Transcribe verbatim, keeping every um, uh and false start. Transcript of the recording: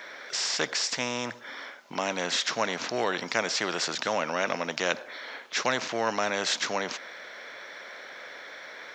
sixteen minus twenty-four. You can kind of see where this is going, right? I'm going to get twenty-four minus twenty-four.